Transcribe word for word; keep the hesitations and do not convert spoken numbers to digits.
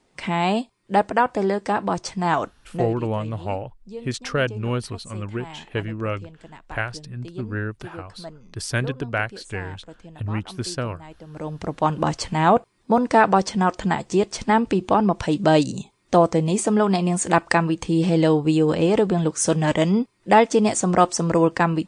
Okay. Forward along the hall, his tread noiseless on the rich, heavy rug, passed into the rear of the house, descended the back stairs, and reached the cellar. Hello V O A របស់លោកសុននរិនដែលជាអ្នកសម្របសម្រួលកម្មវិ